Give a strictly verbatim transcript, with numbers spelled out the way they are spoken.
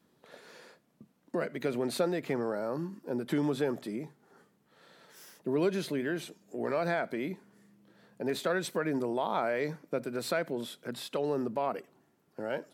Right, because when Sunday came around and the tomb was empty, the religious leaders were not happy, and they started spreading the lie that the disciples had stolen the body. All right?